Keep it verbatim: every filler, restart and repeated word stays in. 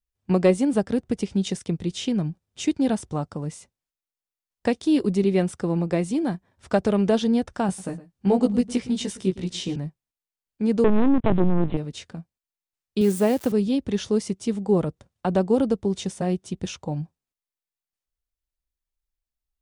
Магазин закрыт по техническим причинам, чуть не расплакалась. Какие у деревенского магазина, в котором даже нет кассы, могут быть технические причины? Недоуменно подумала девочка. И из-за этого ей пришлось идти в город, а до города полчаса идти пешком.